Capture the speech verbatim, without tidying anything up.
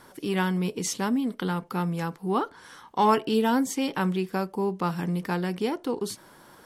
ایران میں اسلامی انقلاب کامیاب ہوا اور ایران سے امریکہ کو باہر نکالا گیا تو اس